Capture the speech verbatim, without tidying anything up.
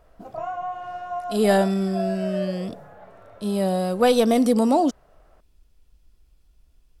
Et, euh, et euh, ouais, il y a même des moments où